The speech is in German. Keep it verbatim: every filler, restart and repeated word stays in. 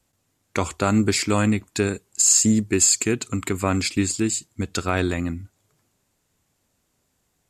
Doch dann beschleunigte Seabiscuit und gewann schließlich mit drei Längen.